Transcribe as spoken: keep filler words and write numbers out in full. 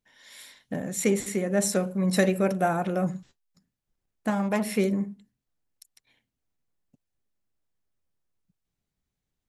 Eh, sì, sì, adesso comincio a ricordarlo. È un bel film.